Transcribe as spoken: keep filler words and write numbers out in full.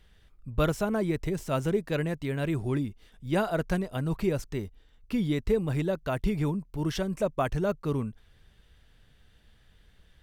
बरसाना येथे साजरी करण्यात येणारी होळी या अर्थाने अनोखी असते की येथे महिला काठी घेऊन पुरुषांचा पाठलाग करून